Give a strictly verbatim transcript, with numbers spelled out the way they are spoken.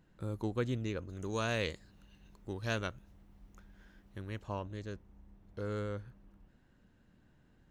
เออกูก็ยินดีกับมึงด้วยกูแค่แบบยังไม่พร้อมที่จะเออ